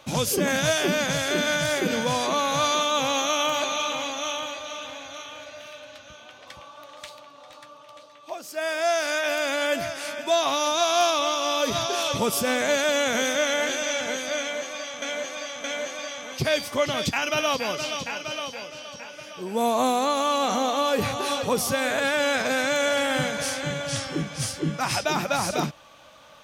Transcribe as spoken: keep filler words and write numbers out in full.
حسین حسین وای حسین کیف کنا کربلا باش وای حسین به به به به